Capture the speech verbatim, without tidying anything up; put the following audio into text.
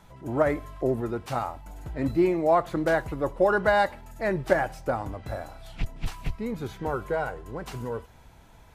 right over the top. And Dean walks him back to the quarterback and bats down the pass. Dean's a smart guy. Went to North